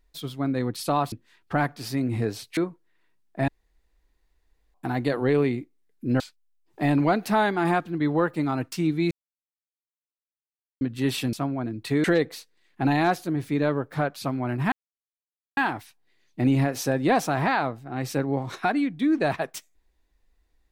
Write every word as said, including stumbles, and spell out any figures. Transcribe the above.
This was when they would saw practicing his true, and and I get really nervous. And one time I happened to be working on a T V magician, someone in two tricks, and I asked him if he'd ever cut someone in half. And he had said, yes, I have. And I said, well, how do you do that?